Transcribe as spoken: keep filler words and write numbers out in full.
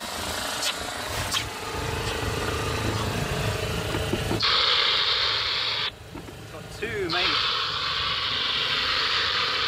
Got two main.